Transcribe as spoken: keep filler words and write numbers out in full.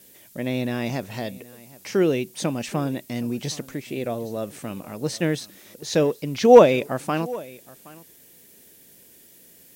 Renee and I have had truly so much fun, and we just appreciate all the love from our listeners. So enjoy our final...